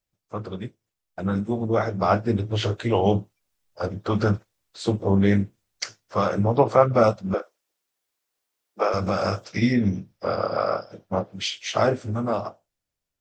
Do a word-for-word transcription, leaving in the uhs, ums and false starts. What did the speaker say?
الفتره دي. انا اليوم الواحد بعدي ال اتناشر كيلو عوم التوتال الصبح وليل. فالموضوع فعلا بقى بقى, بقى, بقى تقيل. بقى مش مش عارف ان انا